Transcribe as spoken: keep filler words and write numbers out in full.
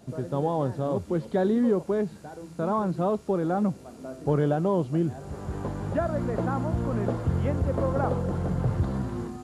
Que estamos avanzados. No, pues qué alivio, pues. Están avanzados por el ano. Por el ano dos mil. Ya regresamos con el siguiente programa.